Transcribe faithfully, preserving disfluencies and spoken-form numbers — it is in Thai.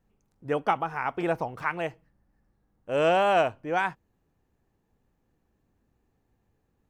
เดี๋ยวกลับมาหาปีละสองครั้งเลยเออดีป่ะ